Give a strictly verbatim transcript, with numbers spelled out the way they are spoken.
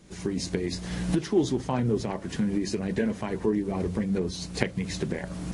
free space. The tools will find those opportunities and identify where you ought to bring those techniques to bear.